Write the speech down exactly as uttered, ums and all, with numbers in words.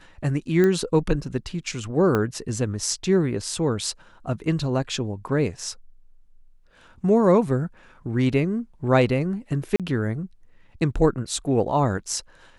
and the ears open to the teacher's words is a mysterious source of intellectual grace. Moreover, reading, writing, and figuring, important school arts,